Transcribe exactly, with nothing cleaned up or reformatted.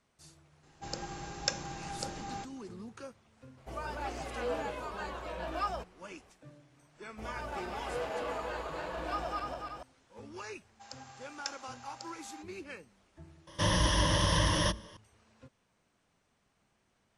Something to do with Luca? Wait, they're mad they lost it. Oh wait, they're mad about Operation Mi'ihen.